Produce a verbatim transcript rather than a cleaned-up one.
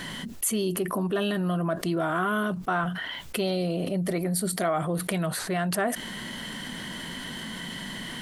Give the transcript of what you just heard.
Sí, que cumplan la normativa A P A, que entreguen sus trabajos, que no sean, ¿sabes?